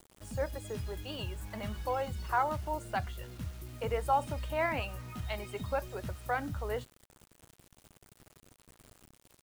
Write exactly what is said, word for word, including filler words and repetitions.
surfaces with ease and employs powerful suction. It is also carrying and is equipped with a front collision